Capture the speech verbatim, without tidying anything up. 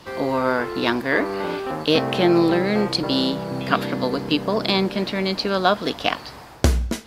or younger, it can learn to be comfortable with people and can turn into a lovely cat.